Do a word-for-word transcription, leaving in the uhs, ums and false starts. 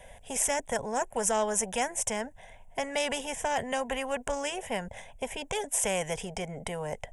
He said that luck was always against him, and maybe he thought nobody would believe him if he did say that he didn't do it.